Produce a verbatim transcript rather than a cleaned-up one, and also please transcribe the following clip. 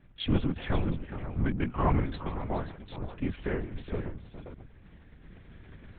She was telling me who had been ominous otherwise. The affair